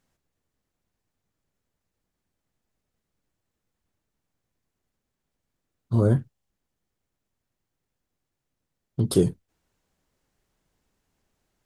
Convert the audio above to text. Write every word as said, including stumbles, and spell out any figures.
Ouais, ok.